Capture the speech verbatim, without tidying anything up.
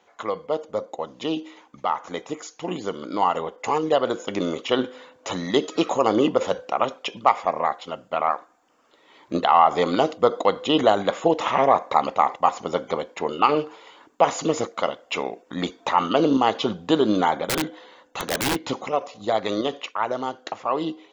ክሎበት በቆጂ በአትሌቲክስ ቱሪዝም ነዋሪዎቿን ሊያበለጽግ የሚችል ትልቅ ኢኮኖሚ በፈጠረች ባፈራች ነበር። እንደ አዋዜ እምነት በቆጂ ላለፉት ሃያ አራት ዓመታት ባስመዘገበችውና ባስመሰከረችው ሊታመን የማይችል ድልና ገድል ተገቢ ትኩረት ያገኘች ዓለም አቀፋዊ